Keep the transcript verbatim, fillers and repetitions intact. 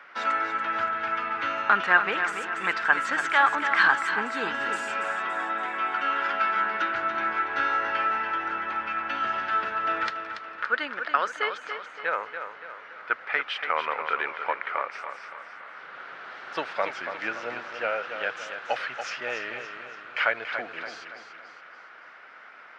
Unterwegs mit Franziska und Carsten Jegens. Pudding mit Aussicht? Ja, der Page-Turner unter den Podcasts. So, Franzi, wir sind ja jetzt offiziell keine Touris.